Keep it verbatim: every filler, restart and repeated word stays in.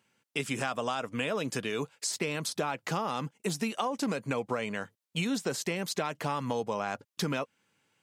If you have a lot of mailing to do, Stamps dot com is the ultimate no-brainer. Use the Stamps dot com mobile app to mail...